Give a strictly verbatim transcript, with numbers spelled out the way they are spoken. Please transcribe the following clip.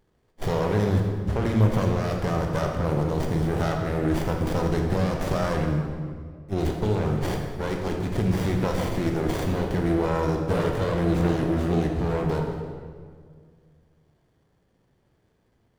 So really, pretty much on lockdown at that point when those things were happening. We just had to tell them to go outside and it was pouring, right? Like you couldn't see across the street, there was smoke everywhere, the economy was really, was really poor, but